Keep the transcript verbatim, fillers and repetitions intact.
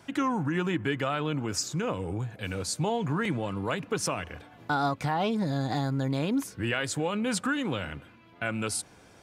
Like a really big island with snow and a small green one right beside it. Okay, uh, and their names? The ice one is Greenland, and the